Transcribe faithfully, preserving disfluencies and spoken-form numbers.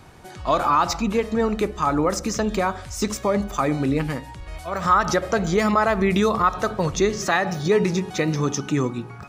और आज की डेट में उनके फॉलोअर्स की संख्या छह पॉइंट पाँच मिलियन है। और हाँ, जब तक ये हमारा वीडियो आप तक पहुँचे शायद ये डिजिट चेंज हो चुकी होगी।